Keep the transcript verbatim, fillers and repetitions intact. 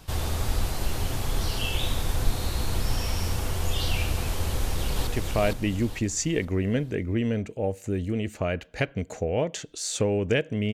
The U P C agreement, the agreement of the Unified Patent Court. So that means